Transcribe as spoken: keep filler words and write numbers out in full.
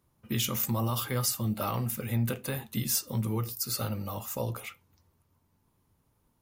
Bischof Malachias von Daun verhinderte dies und wurde zu seinem Nachfolger.